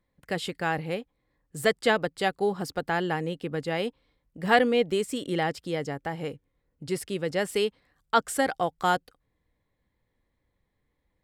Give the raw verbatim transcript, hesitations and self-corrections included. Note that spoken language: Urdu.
کا شکار ہے زچہ بچہ کو ہسپتال لانے کے بجائے گھر میں دیسی علاج کیا جاتا ہے جس کی وجہ سے اکثر اوقات